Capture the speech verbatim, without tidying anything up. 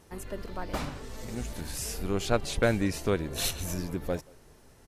pentru balet? Nu știu, vreo șaptesprezece ani de istorie, să zici de pas.